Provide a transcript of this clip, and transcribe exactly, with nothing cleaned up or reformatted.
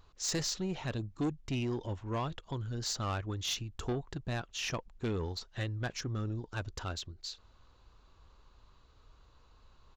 Cecily had a good deal of right on her side when she talked about shop girls and matrimonial advertisements.